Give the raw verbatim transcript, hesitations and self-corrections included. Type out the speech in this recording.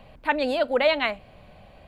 ทำอย่างนี้กับกูได้ยังไง